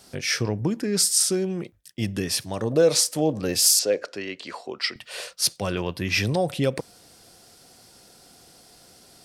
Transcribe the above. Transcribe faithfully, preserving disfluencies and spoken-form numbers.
що робити з цим. І десь мародерство, десь секти, які хочуть спалювати жінок. Я